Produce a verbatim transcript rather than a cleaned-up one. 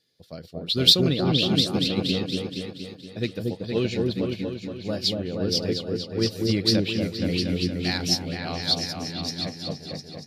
five four. So there's so many options. I think the foreclosure is much less realistic, with the exception of maybe massive options.